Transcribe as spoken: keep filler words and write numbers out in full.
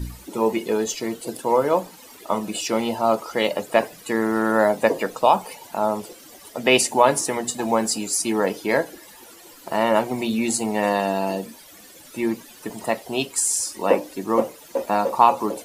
Adobe Illustrator tutorial. I'm going to be showing you how to create a vector a vector clock, um, a basic one similar to the ones you see right here. And I'm going to be using a few different techniques like the rot uh, copper